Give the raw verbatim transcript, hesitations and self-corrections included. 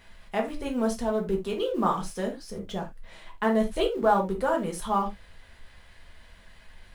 "Everything must have a beginning, master," said Jack, "and a thing well begun is half